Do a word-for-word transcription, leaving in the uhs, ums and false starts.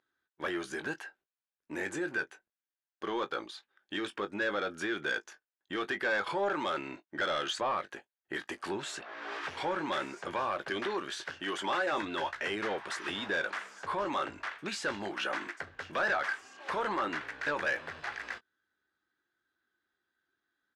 Vai jūs dzirdat? Nedzirdat? Protams, jūs pat nevarat dzirdēt, jo tikai Horman garāžas vārti ir tik klusi. Horman vārti un durvis jūs mājām no Eiropas līdera. Horman visam mūžam. Vairāk Horman L V.